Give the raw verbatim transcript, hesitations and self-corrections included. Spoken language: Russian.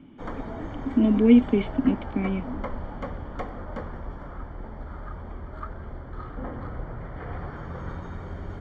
Набойка из ткани.